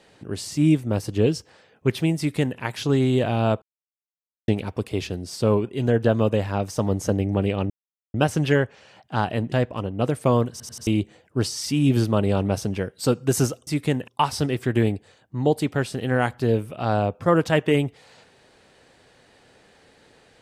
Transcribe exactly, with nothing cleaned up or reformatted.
receive messages, which means you can actually uh, applications. So in their demo, they have someone sending money on Messenger uh, and type on another phone, he receives money on Messenger. So this is, you can, awesome if you're doing multi-person interactive uh, prototyping.